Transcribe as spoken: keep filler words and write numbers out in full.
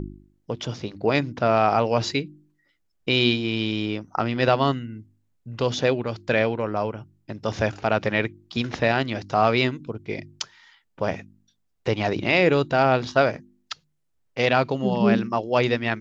ocho cincuenta, algo así. Y a mí me daban dos euros, tres euros la hora. Entonces, para tener quince años estaba bien porque, pues, tenía dinero, tal, ¿sabes? Era como el Ujú. más guay de mi,